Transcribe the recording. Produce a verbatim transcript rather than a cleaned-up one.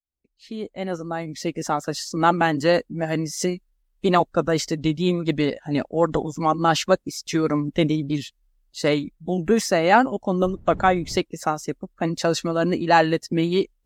Ki en azından yüksek lisans açısından bence mühendisi bir noktada işte dediğim gibi hani orada uzmanlaşmak istiyorum dediği bir şey bulduysa eğer o konuda mutlaka yüksek lisans yapıp hani çalışmalarını ilerletmeyi